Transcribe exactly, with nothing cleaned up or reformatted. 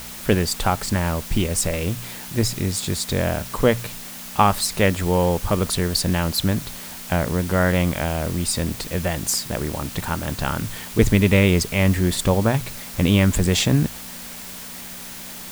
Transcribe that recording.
for this Talks Now P S A. This is just a quick off-schedule public service announcement uh, regarding uh, recent events that we wanted to comment on. With me today is Andrew Stolbeck, an E M physician